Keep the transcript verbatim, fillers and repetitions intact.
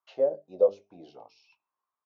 i dos pisos.